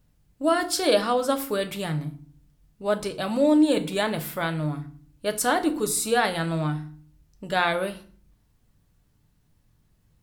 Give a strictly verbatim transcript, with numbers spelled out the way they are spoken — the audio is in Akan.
Waakye yɛ Hausafo aduane. Wɔde ɛmo ne aduane fra no a. Yɛtaa de kosua a yanoa. Gare.